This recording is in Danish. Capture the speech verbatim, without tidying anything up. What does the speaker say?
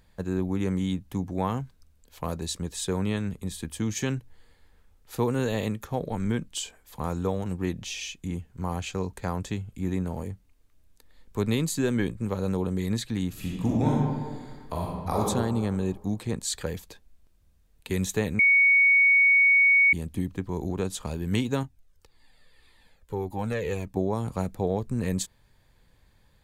af William E. Dubois fra The Smithsonian Institution, fundet af en kobbermønt fra Lawn Ridge i Marshall County, Illinois. På den ene side af mønten var der nogle menneskelige figurer og aftegninger med et ukendt skrift. Genstanden i en dybde på otteogtredive meter. På grundlag af borerapporten